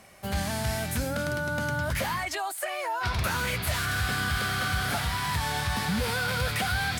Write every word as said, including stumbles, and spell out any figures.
解除せよバレた無